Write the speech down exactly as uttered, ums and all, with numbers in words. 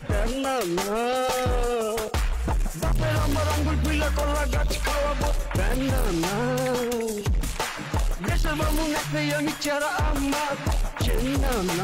না বাপের আমার আঙ্গুল পিলা কলা গাছ খাওয়াবো না দেশের মামুন একটাই আমি চেহারা আমার চেনা না